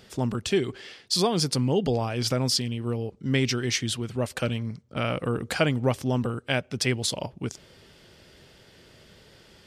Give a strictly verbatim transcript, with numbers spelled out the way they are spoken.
Flumber two. So as long as it's immobilized, I don't see any real major issues with rough cutting uh, or cutting rough lumber at the table saw with